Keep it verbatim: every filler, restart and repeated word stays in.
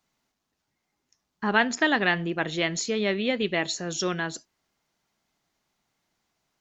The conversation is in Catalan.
Abans de la gran divergència hi havia diverses zones